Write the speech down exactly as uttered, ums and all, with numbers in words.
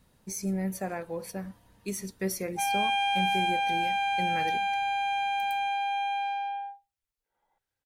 Medicina en Zaragoza y se especializó en pediatría en Madrid.